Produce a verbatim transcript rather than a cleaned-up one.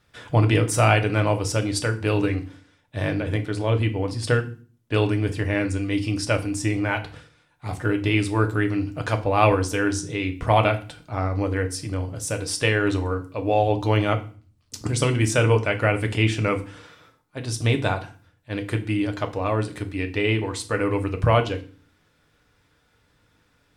I want to be outside. And then all of a sudden you start building. And I think there's a lot of people, once you start building with your hands and making stuff and seeing that after a day's work or even a couple hours, there's a product, um, whether it's, you know, a set of stairs or a wall going up. There's something to be said about that gratification of, I just made that. And it could be a couple hours, it could be a day, or spread out over the project.